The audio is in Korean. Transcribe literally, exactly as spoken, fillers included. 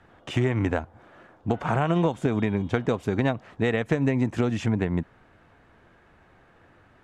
기회입니다. 뭐 바라는 거 없어요. 우리는 절대 없어요. 그냥 내일 에프엠 댕진 들어주시면 됩니다.